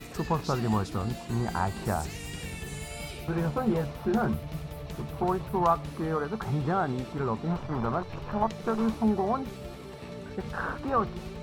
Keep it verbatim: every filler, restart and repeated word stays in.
슈퍼스타들이 모였던 지미 아시아. 그래서 예스는 포인트 락 계열에서 굉장한 인기를 얻긴 했습니다만 상업적인 성공은 크게 얻지